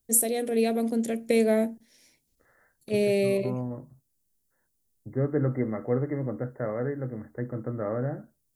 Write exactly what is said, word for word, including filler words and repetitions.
necesaria en realidad para encontrar pega. Porque Eh, yo, yo de lo que me acuerdo que me contaste ahora y lo que me estáis contando ahora,